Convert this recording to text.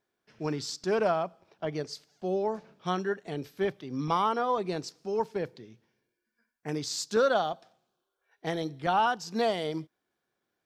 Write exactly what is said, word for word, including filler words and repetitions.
when he stood up against four hundred fifty, mono against four hundred fifty, and he stood up, and in God's name,